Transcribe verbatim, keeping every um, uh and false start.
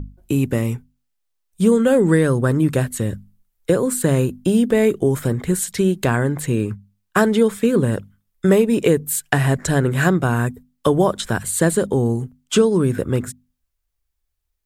eBay. You'll know real when you get it. It'll say eBay Authenticity Guarantee. And you'll feel it. Maybe it's a head-turning handbag, a watch that says it all, jewelry that makes